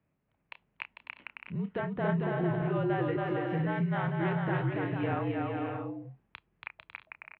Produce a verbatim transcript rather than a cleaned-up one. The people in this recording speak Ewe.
Nutata nufiala le titina na rekta keliawo.